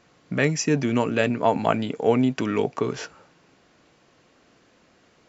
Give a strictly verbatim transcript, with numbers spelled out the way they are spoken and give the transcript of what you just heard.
banks here do not lend out money only to locals